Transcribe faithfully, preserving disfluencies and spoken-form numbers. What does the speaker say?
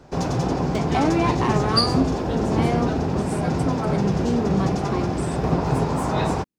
The area around Ismail was settled in pre-Roman times.